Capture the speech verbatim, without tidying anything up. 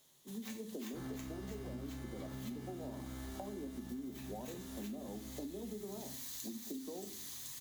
Easiest and most affordable way to get a beautiful lawn. All you have to do is water and mow, and they'll do the rest. Weed control,